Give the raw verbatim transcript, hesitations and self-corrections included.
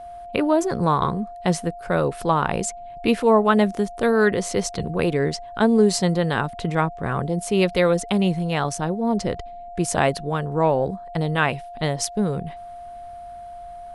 It wasn't long, as the crow flies, before one of the third assistant waiters unloosened enough to drop round and see if there was anything else I wanted, besides one roll and a knife and a spoon.